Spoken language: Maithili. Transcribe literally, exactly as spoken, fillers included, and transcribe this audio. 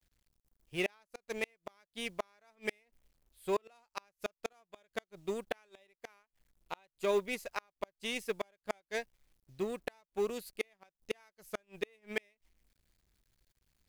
हिरासत में बाकी बारह में सोलह आ सत्रह बरखक दूटा लड़का आ चौबीस आ पच्चीस बरखक दूटा पुरुष के हत्याक संदेह में